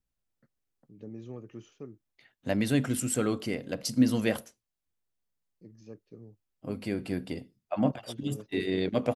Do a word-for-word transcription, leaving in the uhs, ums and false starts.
La maison avec le sous-sol. La maison avec le sous-sol, ok. La petite maison verte. Exactement. Ok, ok, ok. Ah, moi, perso, Avec un c'était- moi,